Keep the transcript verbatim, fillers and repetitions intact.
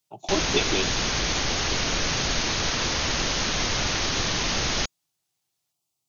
โคตรเจ็บเลย